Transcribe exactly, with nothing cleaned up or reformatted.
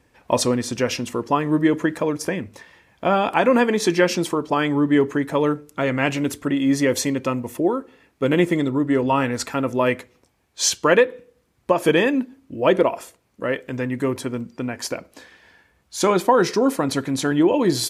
Also, any suggestions for applying Rubio pre-colored stain? Uh, I don't have any suggestions for applying Rubio pre-color. I imagine it's pretty easy. I've seen it done before, but anything in the Rubio line is kind of like spread it, buff it in, wipe it off, right? And then you go to the, the next step. So as far as drawer fronts are concerned, you always